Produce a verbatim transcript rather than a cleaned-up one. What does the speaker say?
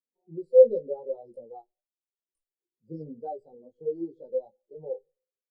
未成年である間は、全財産の所有者であっても